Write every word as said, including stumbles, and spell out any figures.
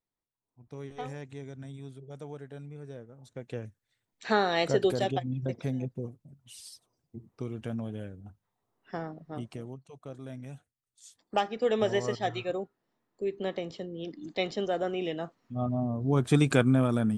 तो ये हाँ। है कि अगर नहीं यूज होगा तो वो रिटर्न भी हो जाएगा, उसका क्या है। हाँ, ऐसे कट दो चार करके नहीं पैकेट लेके। रखेंगे तो तो रिटर्न हो जाएगा। हाँ हाँ ठीक है, हाँ। वो तो कर लेंगे। बाकी थोड़े मजे से और शादी करो, कोई इतना टेंशन नहीं, टेंशन ज्यादा नहीं लेना। हाँ, वो एक्चुअली करने वाला नहीं